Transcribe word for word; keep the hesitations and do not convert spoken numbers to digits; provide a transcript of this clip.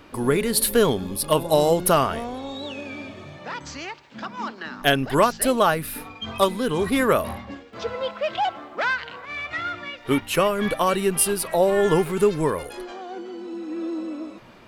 Greatest films of all time. That's it. Come on now. And Let's brought see. to life a little hero. Jiminy Cricket? Right. Who charmed audiences all over the world.